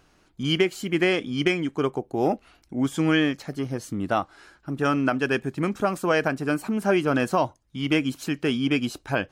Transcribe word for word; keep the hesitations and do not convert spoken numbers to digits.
이백십이 대 이백육 으로 꺾고 우승을 차지했습니다. 한편 남자 대표팀은 프랑스와의 단체전 삼, 사위전에서 이백이십칠 대 이백이십팔,